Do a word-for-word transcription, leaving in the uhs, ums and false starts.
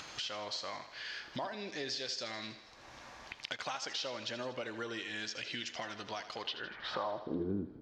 show. So Martin is just um, a classic show in general, but it really is a huge part of the Black culture. So.